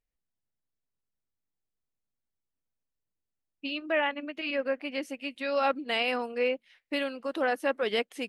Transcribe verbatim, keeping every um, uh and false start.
team बढ़ाने में तो ये होगा कि जैसे कि जो अब नए होंगे फिर उनको थोड़ा सा प्रोजेक्ट